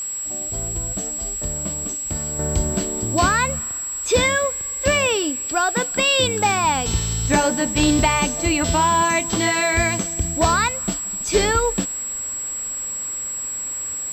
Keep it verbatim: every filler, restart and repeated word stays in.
One, two, three. Throw the beanbag. Throw the beanbag to your partner. One, two,